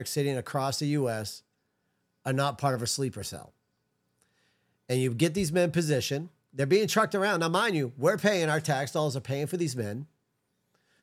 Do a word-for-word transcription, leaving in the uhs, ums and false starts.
City and across the U S are not part of a sleeper cell. And you get these men positioned. They're being trucked around. Now, mind you, we're paying, our tax dollars are paying for these men.